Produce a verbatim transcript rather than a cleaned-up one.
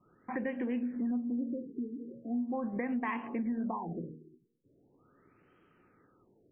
After the twigs, you know, piece his teeth and put them back in his bag.